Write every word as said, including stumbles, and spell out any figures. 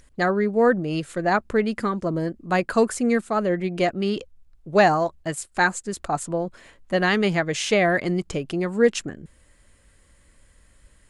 Now reward me for that pretty compliment by coaxing your father to get me well as fast as possible, that I may have a share in the taking of Richmond."